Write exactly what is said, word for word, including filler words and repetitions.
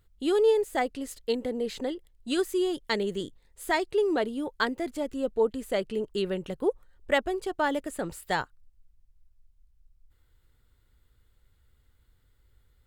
Union cyclist international, UCI అనేది cycling మరియు అంతర్జాతీయ పోటీ సైక్లింగ్ ఈవెంట్లకు ప్రపంచ పాలక సంస్థ.